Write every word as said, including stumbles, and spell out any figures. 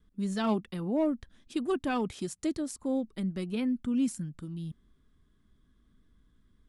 Without a word, he got out his stethoscope and began to listen to me.